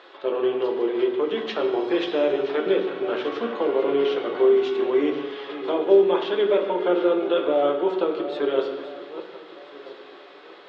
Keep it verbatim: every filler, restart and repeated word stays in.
ترانه نابالغ تاجیک چند ماه پیش در اینترنت نشر شد. کاربران شبکه‌های اجتماعی غوغا و محشری برپا کردند و گفتند که بسیاری از